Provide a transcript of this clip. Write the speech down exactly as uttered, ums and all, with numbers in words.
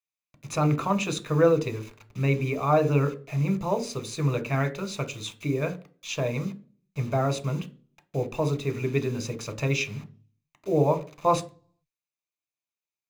Its unconscious correlative may be either an impulse of similar character such as fear, shame, embarrassment, or positive libidinous excitation, or post